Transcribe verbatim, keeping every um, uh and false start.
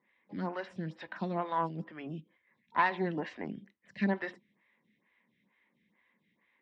my listeners to color along with me as you're listening. It's kind of this